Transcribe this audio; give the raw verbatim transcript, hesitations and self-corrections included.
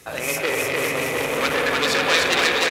En este